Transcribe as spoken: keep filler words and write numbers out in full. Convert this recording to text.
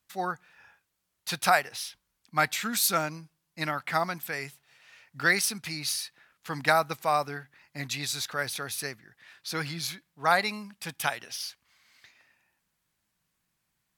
For to Titus, my true son in our common faith, grace and peace from God the Father and Jesus Christ our Savior. So he's writing to Titus.